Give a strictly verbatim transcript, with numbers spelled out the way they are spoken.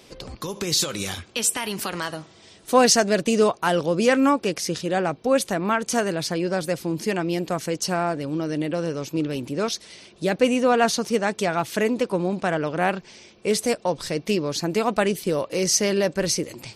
COPE Soria. Estar informado. Foess ha advertido al Gobierno que exigirá la puesta en marcha de las ayudas de funcionamiento a fecha de primero de enero de dos mil veintidós y ha pedido a la sociedad que haga frente común para lograr este objetivo. Santiago Aparicio es el presidente.